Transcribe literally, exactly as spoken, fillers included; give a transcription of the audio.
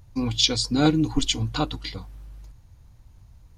учраас нойр нь хүрч унтаад өглөө.